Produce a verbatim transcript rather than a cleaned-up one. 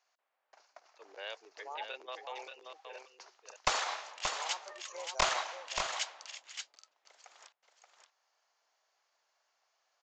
तो मैं अपनी पेंटिंग बनवाता हूँ बनवाता हूँ वहाँ पे दिखेगा